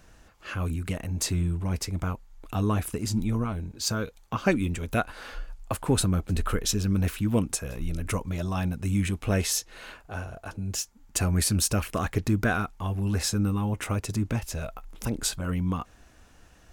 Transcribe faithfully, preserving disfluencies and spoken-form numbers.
how you get into writing about a life that isn't your own. So I hope you enjoyed that. Of course, I'm open to criticism, and if you want to, you know, drop me a line at the usual place uh, and tell me some stuff that I could do better, I will listen and I will try to do better. Thanks very much.